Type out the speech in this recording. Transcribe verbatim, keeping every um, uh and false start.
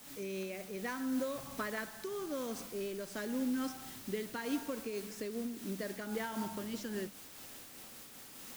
eh, eh, dando para todos eh, los alumnos del país, porque según intercambiábamos con ellos... De